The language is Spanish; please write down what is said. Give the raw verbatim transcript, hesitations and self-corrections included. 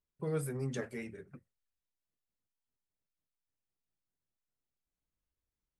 Juegos de Ninja Gaiden.